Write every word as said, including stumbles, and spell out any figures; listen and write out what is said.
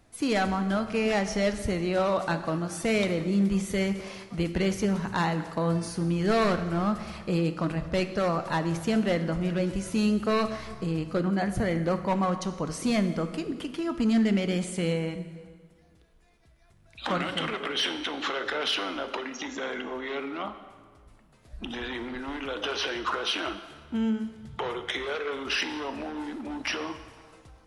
Decíamos, ¿no?, que ayer se dio a conocer el índice de precios al consumidor, ¿no?, eh, con respecto a diciembre del dos mil veinticinco, eh, con un alza del dos coma ocho por ciento. ¿Qué, qué, ¿Qué opinión le merece, Jorge? Bueno, esto representa un fracaso en la política del gobierno de disminuir la tasa de inflación, mm. porque ha reducido muy mucho